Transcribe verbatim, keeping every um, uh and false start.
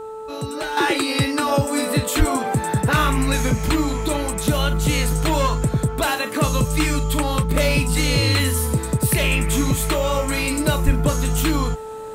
Lying always the truth. I'm living proof. Don't judge this book by the cover, few torn pages. Same true story, nothing but the truth.